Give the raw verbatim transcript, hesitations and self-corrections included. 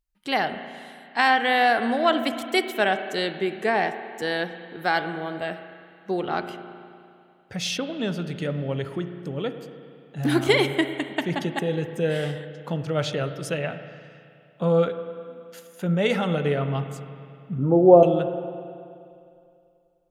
Verkligen. Är mål viktigt för att bygga ett välmående bolag? Personligen så tycker jag mål är skitdåligt. Okej. Okay. Vilket är lite kontroversiellt att säga. Och för mig handlar det om att mål